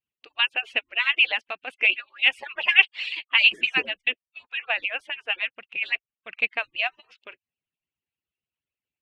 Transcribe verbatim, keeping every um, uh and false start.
tú vas a sembrar y las papas que yo voy a sembrar, ahí sí van a ser súper valiosas, a ver por qué, la, por qué cambiamos, por